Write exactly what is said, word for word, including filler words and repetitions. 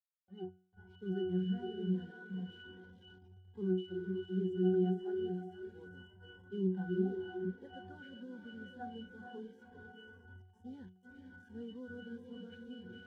что задержали меня ночью. Впрочем, если бы я свалилась в воду и утонула, это тоже был бы не самый плохой исход. Смерть — своего рода освобождение.